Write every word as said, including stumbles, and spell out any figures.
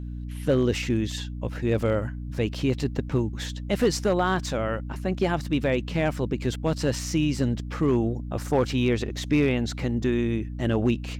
fill the shoes of whoever vacated the post. If it's the latter, I think you have to be very careful, because what a seasoned pro of forty years experience can do in a week